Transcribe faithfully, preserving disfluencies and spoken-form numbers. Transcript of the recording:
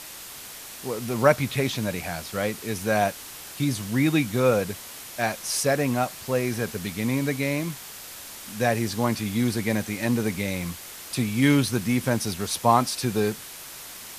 the reputation that he has, right, is that he's really good at setting up plays at the beginning of the game that he's going to use again at the end of the game to use the defense's response to the